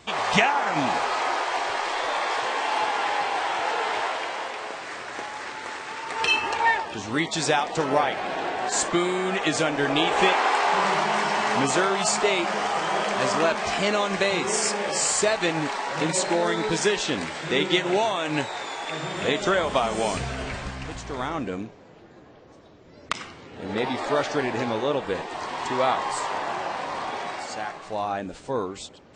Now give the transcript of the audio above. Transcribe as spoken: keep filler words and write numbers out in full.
Got him. Just reaches out to right. Spoon is underneath it. Missouri State has left ten on base, seven in scoring position. They get one. They trail by one. Pitched around him and maybe frustrated him a little bit. Two outs. Sack fly in the first.